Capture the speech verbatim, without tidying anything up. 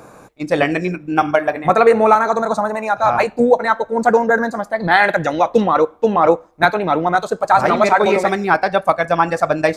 इनसे लंडनी नंबर लगने। मतलब ये मौलाना का तो मेरे को समझ में नहीं आता। हाँ। भाई तू अपने आप को कौन सा डॉन ब्रैडमैन समझता है कि मैं एंड तक जाऊंगा, तुम मारो तुम मारो, मैं तो नहीं मारूंगा, मैं तो सिर्फ पचास बनाऊंगा। मेरे को ये समझ नहीं आता जब फकर जमान जैसा बंदा